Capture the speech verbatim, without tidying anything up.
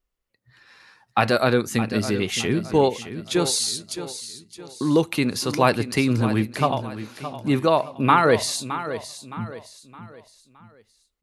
I don't, I don't think there's an issue, but just, just, just looking at sort of like the teams that we've got, you've got Maris, Maris, Maris, Maris, Maris.